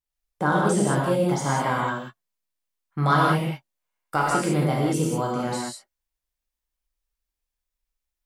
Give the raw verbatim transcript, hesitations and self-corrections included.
Talvisodan kenttäsairaala. Maier, kaksikymmentäviisivuotias.